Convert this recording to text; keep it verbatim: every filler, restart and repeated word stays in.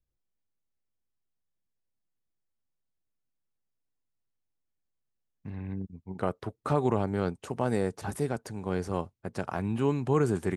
음, 그러니까 독학으로 하면 초반에 자세 같은 거에서 살짝 안 좋은 버릇을 들일